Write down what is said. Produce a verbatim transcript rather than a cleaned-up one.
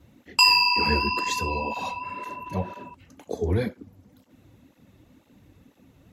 やいや、びっくりしたわ。あ、これ。